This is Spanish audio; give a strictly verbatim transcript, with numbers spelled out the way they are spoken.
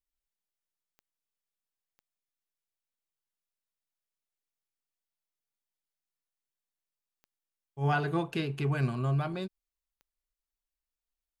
O algo que, que bueno, normalmente